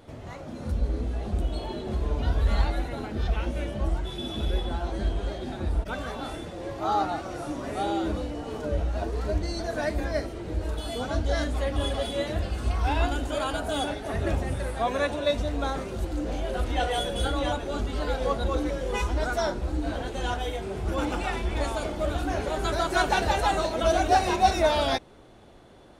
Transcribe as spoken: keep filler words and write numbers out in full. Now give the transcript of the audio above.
Congratulations, ma'am.